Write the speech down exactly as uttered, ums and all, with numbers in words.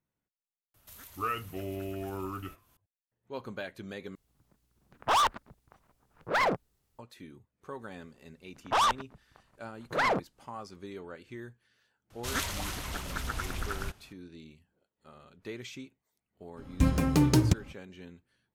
Breadboard. Welcome back to Mega How to program in ATtiny. Uh, you can always pause the video right here, or you can refer to the uh, data sheet, or use the search engine